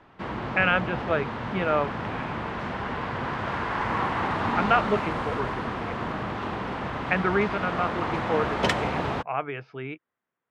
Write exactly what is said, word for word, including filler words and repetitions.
And I'm just like, you know, I'm not looking forward to this game. And the reason I'm not looking forward to this game, obviously,